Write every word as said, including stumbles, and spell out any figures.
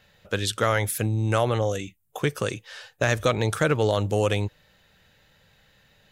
but is growing phenomenally quickly. They have got an incredible onboarding.